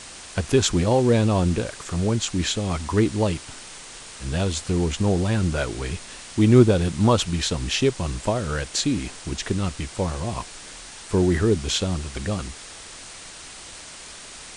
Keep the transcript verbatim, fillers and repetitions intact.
At this we all ran on deck, from whence we saw a great light, and as there was no land that way, we knew that it must be some ship on fire at sea, which could not be far off, for we heard the sound of the gun.